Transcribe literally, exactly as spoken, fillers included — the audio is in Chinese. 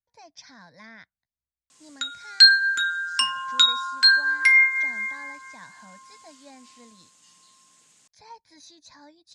在吵啦！你们看，小猪的西瓜长到了小猴子的院子里。再仔细瞧一瞧，